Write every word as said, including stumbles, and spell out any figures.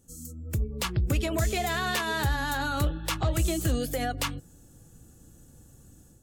We can work it out, or we can two-step.